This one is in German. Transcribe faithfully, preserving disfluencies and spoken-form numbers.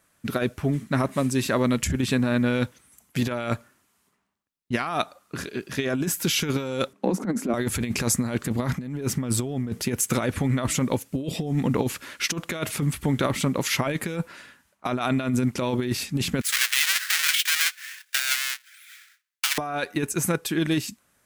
drei Punkten hat man sich aber natürlich in eine wieder, ja, realistischere Ausgangslage für den Klassenerhalt gebracht, nennen wir es mal so, mit jetzt drei Punkten Abstand auf Bochum und auf Stuttgart, fünf Punkte Abstand auf Schalke. Alle anderen sind, glaube ich, nicht mehr zu erwähnen an der Stelle. Ähm, aber jetzt ist natürlich